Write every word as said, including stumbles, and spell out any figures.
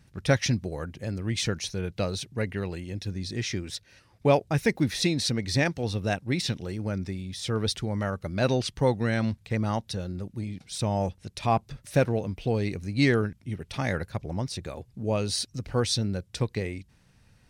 Protection Board and the research that it does regularly into these issues. Well, I think we've seen some examples of that recently when the Service to America Medals program came out and we saw the top federal employee of the year, he retired a couple of months ago, was the person that took a